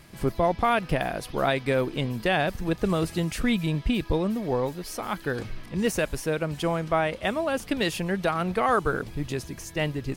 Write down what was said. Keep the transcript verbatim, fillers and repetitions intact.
football podcast where I go in-depth with the most intriguing people in the world of soccer. In this episode, I'm joined by M L S Commissioner Don Garber, who just extended his